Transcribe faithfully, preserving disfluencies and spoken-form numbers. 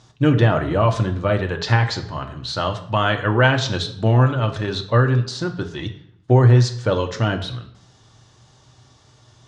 No doubt he often invited attacks upon himself by a rashness born of his ardent sympathy for his fellow tribesmen.